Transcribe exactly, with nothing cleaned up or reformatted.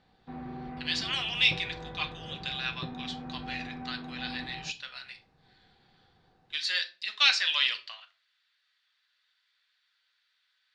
Ja me sanoo monikin, että kuka kuuntelee, vaikka olisi kaveri tai kuin läheinen ystävä, niin kyllä se jokaisella on jotain.